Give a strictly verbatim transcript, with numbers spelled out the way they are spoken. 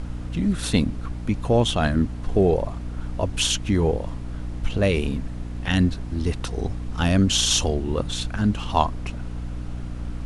Do you think because I am poor, obscure, plain, and little, I am soulless and heartless?